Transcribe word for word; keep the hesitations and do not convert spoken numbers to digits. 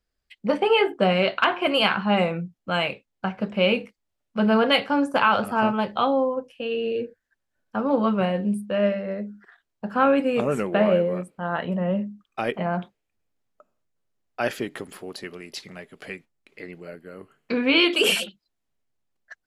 The thing is though, I can eat at home like like a pig, but then when it comes to outside, Uh-huh. I'm like, oh, okay, I'm a woman, so I can't really I don't know why, but expose that, you know? I Yeah. I feel comfortable eating like a pig anywhere I go. Really?